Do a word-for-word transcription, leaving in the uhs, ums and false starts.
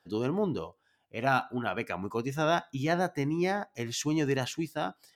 todo el mundo. Era una beca muy cotizada y Ada tenía el sueño de ir a Suiza